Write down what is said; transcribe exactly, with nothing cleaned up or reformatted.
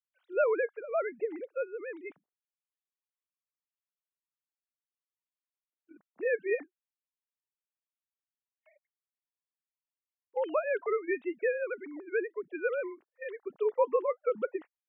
والله يا كل ولادي كان أنا بالنسبة لي كنت زمان يعني كنت بفضل أكتر بس